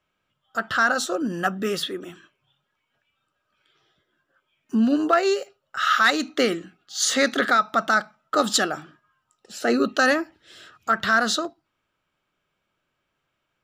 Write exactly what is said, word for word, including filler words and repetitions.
अठारह सौ नब्बे ईस्वी में। मुंबई हाई तेल क्षेत्र का पता कब चला? सही उत्तर है अठारह सौ